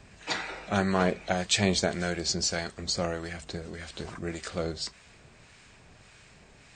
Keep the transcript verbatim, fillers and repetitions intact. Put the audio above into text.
I might uh, change that notice and say, I'm sorry, we have to we have to really close.